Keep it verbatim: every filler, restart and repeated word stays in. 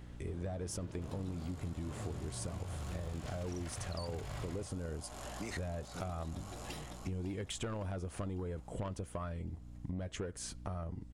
that is something only you can do for yourself. And I always tell the listeners that, um, you know, the external has a funny way of quantifying metrics. Um,